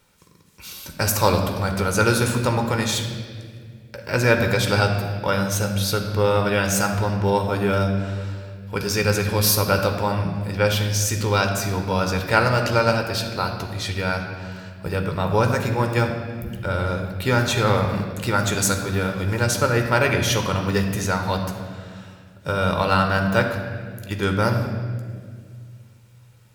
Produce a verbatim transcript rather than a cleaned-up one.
Ezt hallottuk majd tőle az előző futamokon is. Ez érdekes lehet olyan szemszögből, vagy olyan szempontból, hogy, hogy azért ez egy hosszabb etapon, egy versenyszituációban azért kellemetlen lehet, és hát láttuk is ugye, hogy ebben már volt neki gondja. Kíváncsi, kíváncsi leszek, hogy, hogy mi lesz vele. Itt már egész sokan amúgy egy tizenhat alá mentek időben.